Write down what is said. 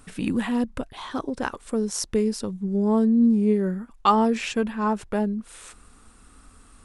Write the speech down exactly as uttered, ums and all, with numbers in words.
If you had but held out for the space of one year, I should have been